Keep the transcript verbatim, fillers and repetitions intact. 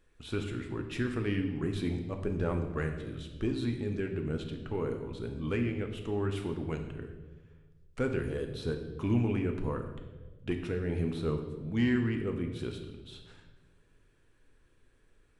Sisters were cheerfully racing up and down the branches, busy in their domestic toils and laying up stores for the winter. Featherhead sat gloomily apart, declaring himself weary of existence.